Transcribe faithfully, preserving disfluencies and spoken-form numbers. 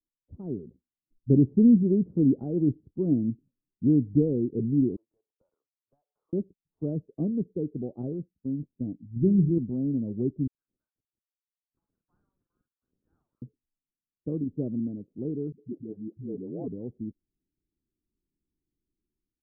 tired. But as soon as you reach for the Irish Spring, your day immediately gets better. That crisp, fresh, unmistakable Irish Spring scent zings your brain and awakens. thirty-seven minutes later, you get your water bill.